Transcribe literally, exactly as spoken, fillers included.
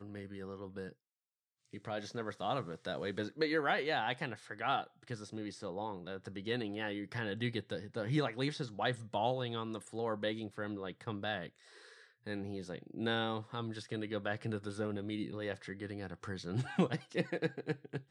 maybe a little bit. He probably just never thought of it that way. But but you're right. Yeah, I kind of forgot because this movie's so long that at the beginning, yeah, you kind of do get the, the he like leaves his wife bawling on the floor, begging for him to like come back, and he's like, "No, I'm just gonna go back into the zone immediately after getting out of prison." Like,